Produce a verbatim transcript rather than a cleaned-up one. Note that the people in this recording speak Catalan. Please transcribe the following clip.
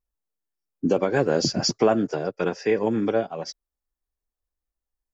De vegades es planta per a fer ombra a les